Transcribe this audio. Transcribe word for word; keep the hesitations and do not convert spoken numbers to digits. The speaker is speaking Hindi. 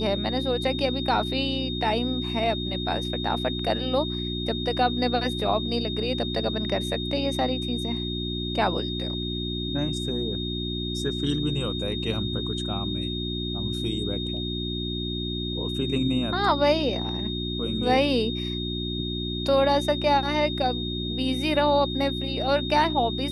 है। मैंने सोचा कि अभी काफी टाइम है अपने पास, फटाफट कर लो, जब तक अपने पास जॉब नहीं लग रही है तब तक अपन कर सकते हैं ये सारी चीजें। क्या बोलते हो? नहीं, सही है। इससे फील भी नहीं होता है कि हम पे कुछ काम है, हम फ्री बैठे हैं, और फीलिंग नहीं आती हाँ वही यार, कोई वही थोड़ा सा क्या है, कब बिजी रहो अपने फ्री, और क्या हॉबीज